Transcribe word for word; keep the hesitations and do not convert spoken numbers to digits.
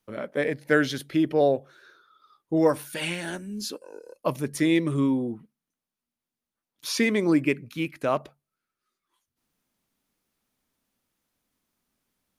It, there's just people who are fans of the team who seemingly get geeked up